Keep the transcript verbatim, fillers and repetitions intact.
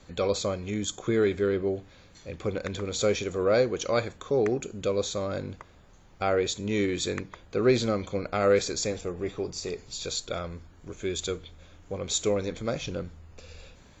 a dollar sign use query variable and put it into an associative array, which I have called dollar sign rs news. And the reason I'm calling rs, it stands for record set. It's just um, refers to what I'm storing the information in.